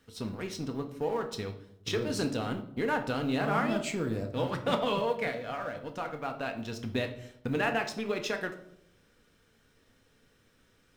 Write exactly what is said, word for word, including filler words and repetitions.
some racing to look forward to. Chip isn't done. You're not done yet, no, are you? I'm not sure yet. Oh, okay. All right. We'll talk about that in just a bit. The Monadnock Speedway Checkered